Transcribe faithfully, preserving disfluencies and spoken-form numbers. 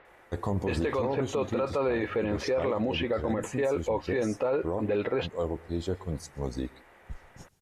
Este concepto trata de diferenciar la música comercial occidental del resto.